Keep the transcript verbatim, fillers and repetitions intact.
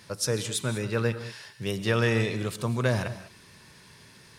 Když už jsme věděli, věděli, kdo v tom bude hrát.